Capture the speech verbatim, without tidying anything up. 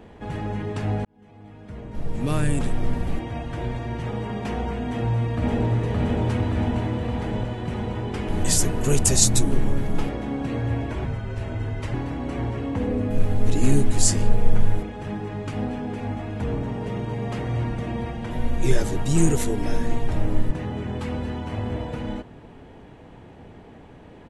Mind. Is the greatest tool. With you, Kusi, you have a beautiful mind.